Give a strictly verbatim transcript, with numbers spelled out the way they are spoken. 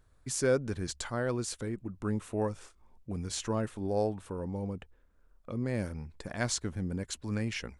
He said that his tireless fate would bring forth, when the strife lulled for a moment, a man to ask of him an explanation.